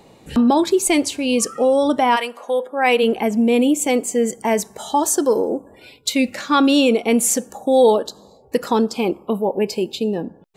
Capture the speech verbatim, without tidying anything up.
Multisensory is all about incorporating as many senses as possible to come in and support the content of what we're teaching them.